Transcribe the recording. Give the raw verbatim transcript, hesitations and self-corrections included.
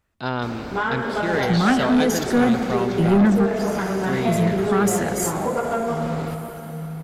Um, I'm curious. My So I've been highest good, studying Chrome the about universe three is in years. process.